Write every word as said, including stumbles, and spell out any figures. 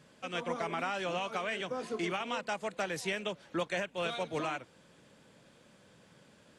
A nuestro camarada Diosdado Cabello y vamos a estar fortaleciendo lo que es el poder popular.